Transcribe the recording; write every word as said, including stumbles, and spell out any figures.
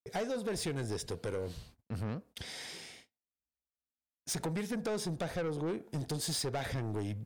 Hay dos versiones de esto, pero uh-huh. se convierten todos en pájaros, güey. Entonces se bajan, güey.